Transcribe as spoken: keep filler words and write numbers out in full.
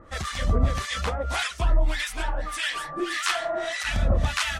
Following is not a test.